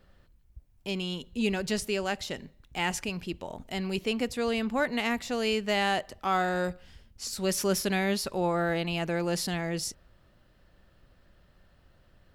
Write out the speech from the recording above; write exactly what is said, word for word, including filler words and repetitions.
any, you know, just the election, asking people. And we think it's really important, actually, that our Swiss listeners or any other listeners